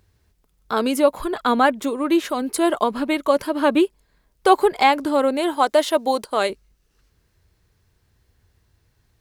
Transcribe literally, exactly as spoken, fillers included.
আমি যখন আমার জরুরি সঞ্চয়ের অভাবের কথা ভাবি তখন এক ধরনের হতাশা বোধ হয়।